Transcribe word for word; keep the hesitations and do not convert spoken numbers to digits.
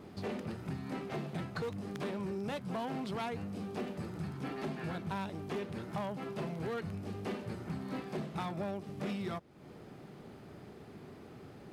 Cook them neck bones right. When I get off from work, I won't be a